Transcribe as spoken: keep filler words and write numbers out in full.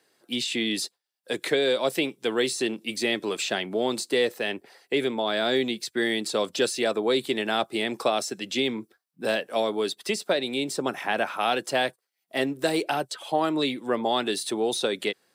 issues occur. I think the recent example of Shane Warne's death and even my own experience of just the other week in an R P M class at the gym that I was participating in, someone had a heart attack, and they are timely reminders to also get